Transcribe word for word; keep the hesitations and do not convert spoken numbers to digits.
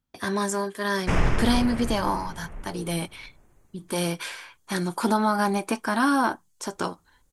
Amazon プライム、プライムビデオだったりで見て、あの、子供が寝てから、ちょっと